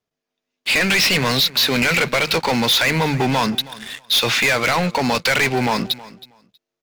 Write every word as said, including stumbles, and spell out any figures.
Henry Simmons se unió al reparto como Simon Beaumont, Sophia Brown como Terry Beaumont.